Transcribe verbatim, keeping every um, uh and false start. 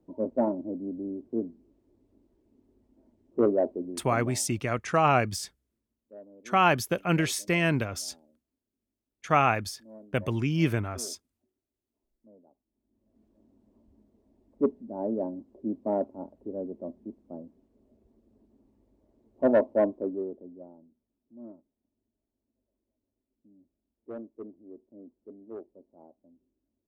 It's why we seek out tribes. Tribes that understand us. Tribes that believe in us.